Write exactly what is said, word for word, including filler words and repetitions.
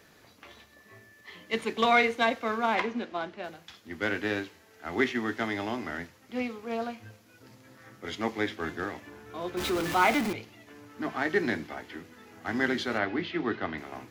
It's a glorious night for a ride, isn't it, Montana? You bet it is. I wish you were coming along, Mary. Do you really? But it's no place for a girl. Oh, but you invited me. No, I didn't invite you. I merely said I wish you were coming along.